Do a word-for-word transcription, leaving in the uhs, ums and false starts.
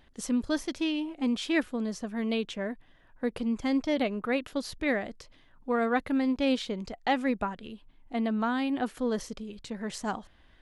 The simplicity and cheerfulness of her nature, her contented and grateful spirit, were a recommendation to everybody, and a mine of felicity to herself.